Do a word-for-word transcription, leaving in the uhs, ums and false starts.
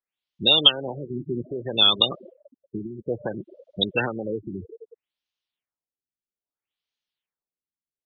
ما معنى هذه تنسيخ الأعضاء بدون كسل؟ انتهى من الاسم.